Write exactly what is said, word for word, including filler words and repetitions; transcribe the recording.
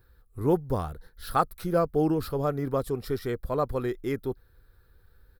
রোববার সাতক্ষীরা পৌরসভা নির্বাচন শেষে ফলাফলে এ তথ্য